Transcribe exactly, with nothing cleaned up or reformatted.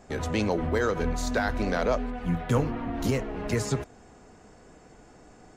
It's being aware of it and stacking that up. You don't get discipline.